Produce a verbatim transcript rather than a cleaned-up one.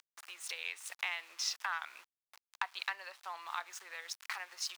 these days. And um, at the end of the film, obviously there's kind of this